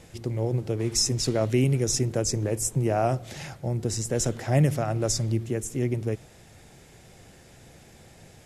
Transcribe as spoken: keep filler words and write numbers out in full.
Richtung Norden unterwegs sind, sogar weniger sind als im letzten Jahr und dass es deshalb keine Veranlassung gibt, jetzt irgendwelche